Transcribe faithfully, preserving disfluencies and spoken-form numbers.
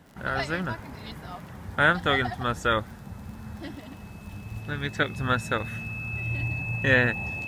Arizona. You're talking to yourself. I am talking to myself. Let me talk to myself. Yeah.